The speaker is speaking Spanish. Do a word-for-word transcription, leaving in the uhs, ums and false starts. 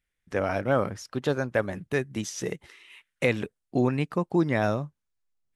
Te va de nuevo, escucha atentamente. Dice, el único cuñado